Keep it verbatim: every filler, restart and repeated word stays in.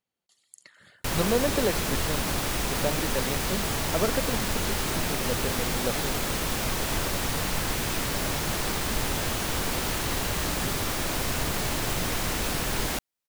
Normalmente la expresión "de sangre caliente" abarca tres aspectos distintos de la termorregulación.